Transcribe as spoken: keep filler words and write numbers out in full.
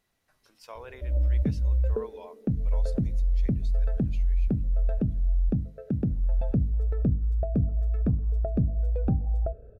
Consolidated previous electoral law, but also made some changes to administration.